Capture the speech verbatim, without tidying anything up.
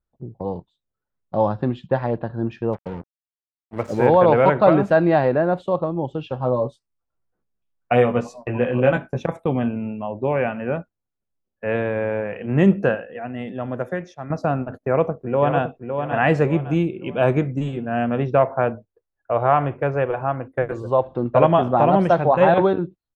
وخلاص، او هتمشي دي حياتك هتمشي كده وخلاص. طب بس هو لو خلي بالك فكر بقى. لثانيه هيلاقي نفسه هو كمان ما وصلش لحاجه اصلا. ايوه، بس اللي, اللي انا اكتشفته من الموضوع يعني ده، آه ان انت يعني لو ما دافعتش عن مثلا اختياراتك، اللي هو انا اختياراتك اللي هو انا انا عايز اجيب دي يبقى هجيب دي، ما- ماليش دعوه بحد، او هعمل كذا يبقى هعمل كذا. بالظبط، انت ركز طالما مع طالما مش نفسك هتضايقك. وحاول